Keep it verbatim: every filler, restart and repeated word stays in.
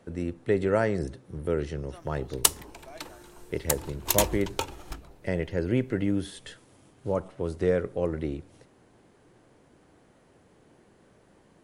the plagiarized version of Bible. It has been copied and it has reproduced what was there already